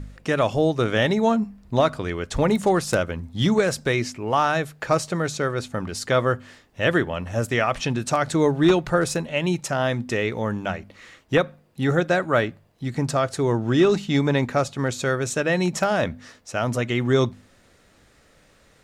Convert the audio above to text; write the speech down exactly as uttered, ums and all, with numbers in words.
get a hold of anyone? Luckily, with twenty-four seven U S-based live customer service from Discover, everyone has the option to talk to a real person anytime, day or night. Yep, you heard that right. You can talk to a real human in customer service at any time. Sounds like a real